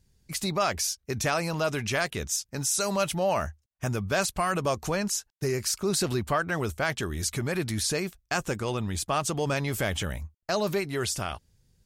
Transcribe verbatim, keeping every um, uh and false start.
sixty bucks, Italian leather jackets, and so much more. And the best part about Quince, they exclusively partner with factories committed to safe, ethical, and responsible manufacturing. Elevate your style